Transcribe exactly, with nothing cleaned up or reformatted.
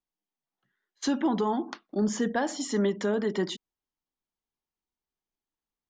Cependant, on ne sait pas si ces méthodes étaient